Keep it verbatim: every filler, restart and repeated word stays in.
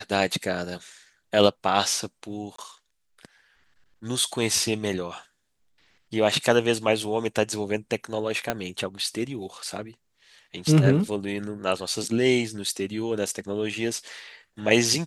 Verdade, cara. Ela passa por nos conhecer melhor. E eu acho que cada vez mais o homem está desenvolvendo tecnologicamente algo exterior, sabe? A gente está Uhum. evoluindo nas nossas leis, no exterior, nas tecnologias, mas